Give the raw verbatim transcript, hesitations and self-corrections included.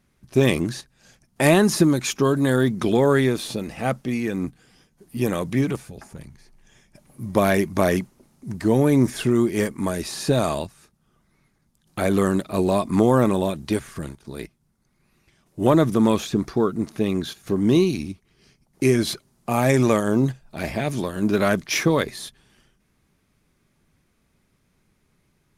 things, and some extraordinary, glorious and happy and, you know, beautiful things. By, by going through it myself, I learn a lot more and a lot differently. One of the most important things for me is I learn, I have learned that I have choice.